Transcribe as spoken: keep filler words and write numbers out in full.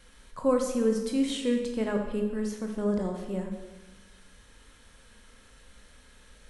Of course, he was too shrewd to get out papers for Philadelphia.